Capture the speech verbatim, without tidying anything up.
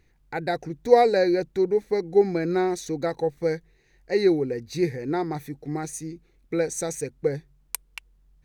Aɖakutoa le ɣetoɖoƒe gome na sogakɔƒe eye wòle dziehe na Mafi Kumasi kple Sasekpe.